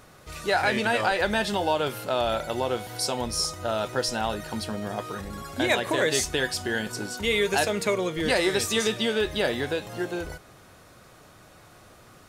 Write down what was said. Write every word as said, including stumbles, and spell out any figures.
Yeah, I mean, I, I imagine a lot of uh, a lot of someone's uh, personality comes from their upbringing, and yeah, like of course. Their, their experiences. Yeah, you're the At, sum total of your. Yeah, you're the, you're the you're the yeah you're the you're the.